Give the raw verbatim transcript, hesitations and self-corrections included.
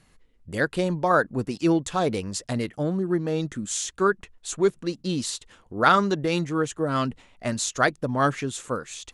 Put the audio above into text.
There came Bart with the ill tidings, and it only remained to skirt swiftly east, round the dangerous ground, and strike the marshes first.